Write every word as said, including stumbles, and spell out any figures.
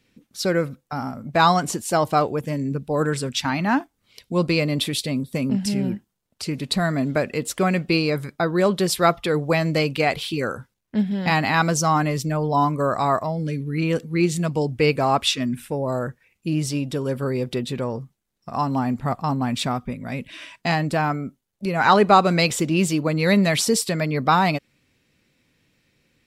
sort of uh, balance itself out within the borders of China will be an interesting thing mm-hmm. to to determine. But it's going to be a, a real disruptor when they get here. Mm-hmm. And Amazon is no longer our only re- reasonable big option for easy delivery of digital online pro- online shopping, right? And, um, you know, Alibaba makes it easy when you're in their system and you're buying it.